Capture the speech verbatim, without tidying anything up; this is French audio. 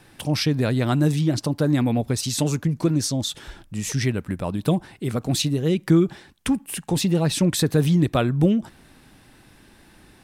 trancher derrière un avis instantané à un moment précis, sans aucune connaissance du sujet la plupart du temps, et va considérer que toute considération que cet avis n'est pas le bon